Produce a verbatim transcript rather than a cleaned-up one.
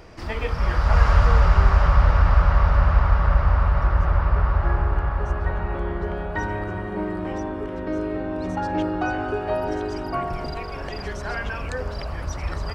Take it to your